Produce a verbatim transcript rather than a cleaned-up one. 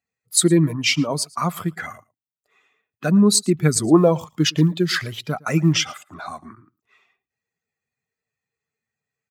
zu den Menschen aus Afrika. Dann muss die Person auch bestimmte schlechte Eigenschaften haben.